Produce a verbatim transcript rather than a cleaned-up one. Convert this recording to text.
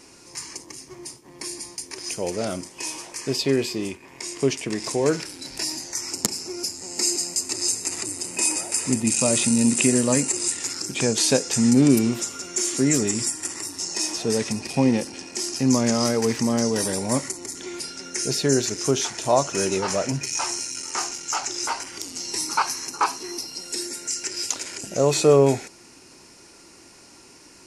Control them. This here is the push to record with the flashing indicator light, which I have set to move freely so that I can point it in my eye, away from my eye, wherever I want. This here is the push to talk radio button. I also